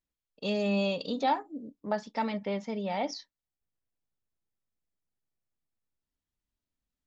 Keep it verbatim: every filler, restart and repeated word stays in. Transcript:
Eh, y ya, básicamente sería eso.